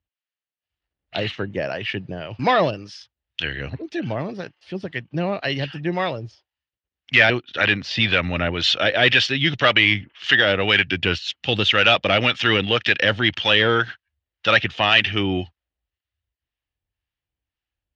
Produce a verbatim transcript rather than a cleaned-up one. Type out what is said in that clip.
I forget. I should know. Marlins. There you go. I didn't do Marlins. It feels like I no. I have to do Marlins. Yeah, I, I didn't see them when I was. I, I just you could probably figure out a way to, to just pull this right up. But I went through and looked at every player that I could find who